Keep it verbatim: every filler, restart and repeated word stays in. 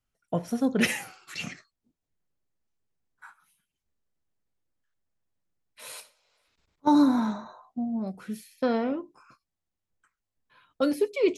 없어서 그래. 우리가. 아, 어, 글쎄. 아니, 솔직히